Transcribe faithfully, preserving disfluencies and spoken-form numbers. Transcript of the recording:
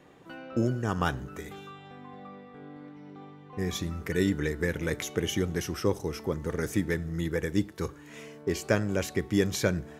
Un amante. Es increíble ver la expresión de sus ojos cuando reciben mi veredicto. Están las que piensan,